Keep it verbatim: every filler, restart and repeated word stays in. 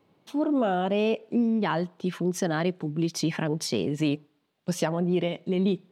Formare gli alti funzionari pubblici francesi, possiamo dire l'élite.